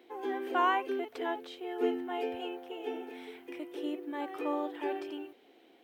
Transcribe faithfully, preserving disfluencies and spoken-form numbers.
If I could touch you with my pinky, could keep my cold heart